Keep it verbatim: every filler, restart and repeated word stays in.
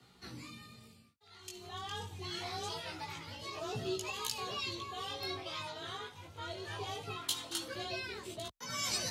Tika, Tika, Tika, Aisyah sama Ija itu sudah